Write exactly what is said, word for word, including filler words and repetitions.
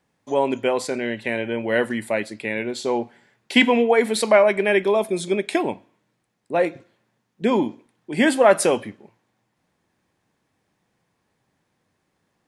well in the Bell Center in Canada and wherever he fights in Canada. So keep him away from somebody like Gennady Golovkin who's going to kill him. Like, dude, here's what I tell people.